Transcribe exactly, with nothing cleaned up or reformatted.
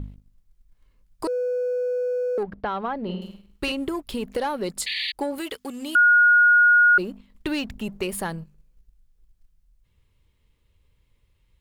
ਉਪਭੋਗਤਾਵਾਂ ਨੇ ਪੇਂਡੂ ਖੇਤਰਾਂ ਵਿੱਚ ਕੋਵਿਡ ਉੱਨੀ ਤੇ ਟਵੀਟ ਕੀਤੇ ਸਨ।